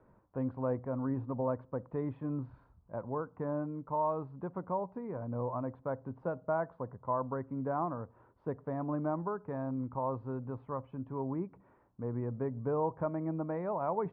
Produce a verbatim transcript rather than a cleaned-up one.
Things like unreasonable expectations at work can cause difficulty. I know unexpected setbacks like a car breaking down or a sick family member can cause a disruption to a week. Maybe a big bill coming in the mail. I always